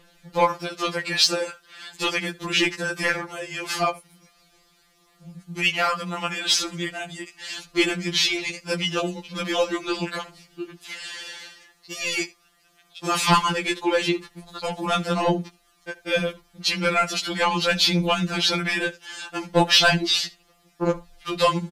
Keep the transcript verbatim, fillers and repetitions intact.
porta toda aquesta, tot aquest projecte a terme i el fa brillar d'una manera extraordinària. Pere Virgili de Vilallonga del Camp. I la fama d'aquest col·legi, el quaranta-nou, Gimbernat estudiava als anys cinquanta a Cervera, en pocs anys, però tothom